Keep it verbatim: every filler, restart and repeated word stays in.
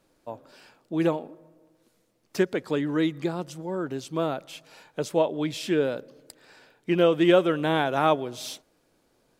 We don't typically read God's Word as much as what we should. You know, the other night I was